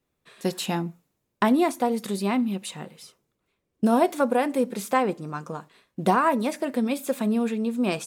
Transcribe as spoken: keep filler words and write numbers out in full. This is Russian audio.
Зачем? Они остались друзьями и общались. Но этого Бренда и представить не могла. Да, несколько месяцев они уже не вместе.